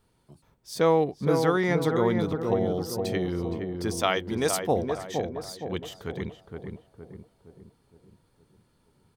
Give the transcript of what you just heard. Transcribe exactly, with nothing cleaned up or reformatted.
So, so Missourians, Missourians are going to the polls to, to decide municipal elections, which could, which could, could, could